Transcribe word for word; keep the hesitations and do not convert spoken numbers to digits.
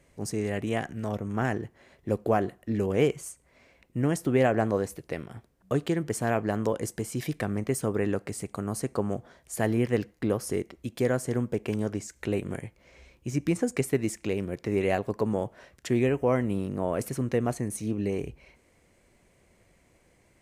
consideraría normal, lo cual lo es, no estuviera hablando de este tema. Hoy quiero empezar hablando específicamente sobre lo que se conoce como salir del closet y quiero hacer un pequeño disclaimer. Y si piensas que este disclaimer te diré algo como trigger warning o este es un tema sensible,